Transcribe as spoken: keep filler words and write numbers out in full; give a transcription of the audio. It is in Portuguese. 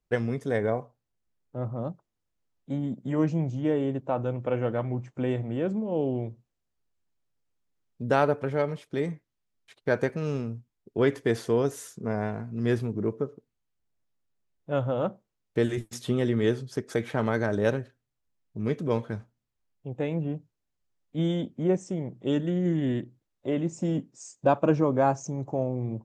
É muito legal. Aham. E, e hoje em dia ele tá dando pra jogar multiplayer mesmo ou... Dá, dá pra jogar multiplayer. Acho que até com oito pessoas na, no mesmo grupo. Aham, Pela Steam ali mesmo, você consegue chamar a galera. Muito bom, cara. entendi. E, e assim, ele ele se se dá pra jogar assim com